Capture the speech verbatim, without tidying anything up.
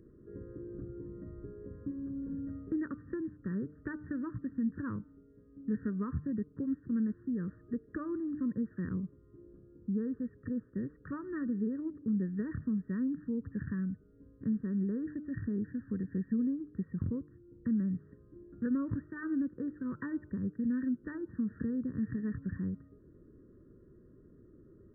In de adventstijd staat verwachten centraal. We verwachten de komst van de Messias, de koning van Israël. Jezus Christus kwam naar de wereld om de weg van zijn volk te gaan en zijn leven te geven voor de verzoening tussen God en mens. We mogen samen met Israël uitkijken naar een tijd van vrede en gerechtigheid.